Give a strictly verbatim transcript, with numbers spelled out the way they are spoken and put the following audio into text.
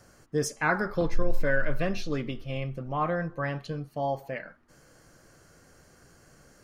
This agricultural fair eventually became the modern Brampton Fall Fair.